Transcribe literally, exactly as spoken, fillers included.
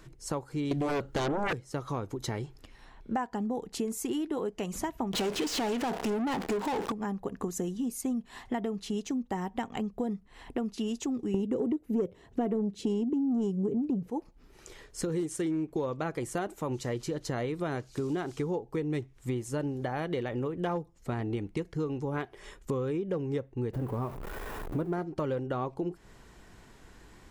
Sau khi đưa tám người ra khỏi vụ cháy, ba cán bộ chiến sĩ đội cảnh sát phòng cháy chữa cháy và cứu nạn cứu hộ công an quận Cầu Giấy hy sinh là đồng chí trung tá Đặng Anh Quân, đồng chí trung úy Đỗ Đức Việt và đồng chí binh nhì Nguyễn Đình Phúc. Sự hy sinh của ba cảnh sát phòng cháy chữa cháy và cứu nạn cứu hộ quên mình vì dân đã để lại nỗi đau và niềm tiếc thương vô hạn với đồng nghiệp, người thân của họ. Mất mát to lớn đó cũng